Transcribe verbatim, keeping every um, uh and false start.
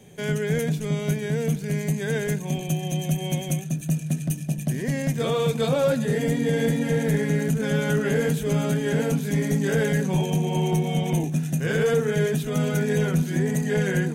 Perish for him, sing